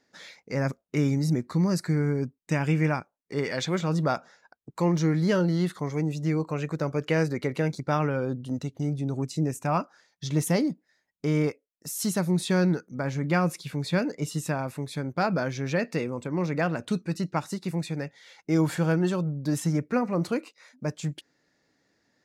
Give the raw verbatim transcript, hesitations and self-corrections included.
Et, à la- et ils me disent, mais comment est-ce que t'es arrivé là? Et à chaque fois, je leur dis, bah, quand je lis un livre, quand je vois une vidéo, quand j'écoute un podcast de quelqu'un qui parle euh, d'une technique, d'une routine, et cetera, je l'essaye. Et si ça fonctionne, bah, je garde ce qui fonctionne. Et si ça fonctionne pas, bah, je jette et éventuellement, je garde la toute petite partie qui fonctionnait. Et au fur et à mesure d'essayer plein, plein de trucs, bah, tu